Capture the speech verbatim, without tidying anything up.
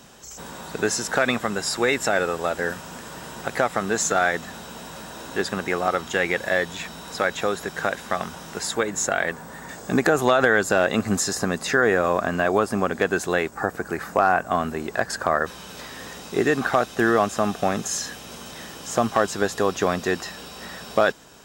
So this is cutting from the suede side of the leather. If I cut from this side, there's going to be a lot of jagged edge, so I chose to cut from the suede side. And because leather is an inconsistent material and I wasn't able to get this lay perfectly flat on the X-carve, it didn't cut through on some points. Some parts of it still jointed, but